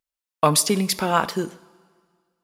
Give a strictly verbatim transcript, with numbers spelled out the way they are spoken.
Omstillingsparathed.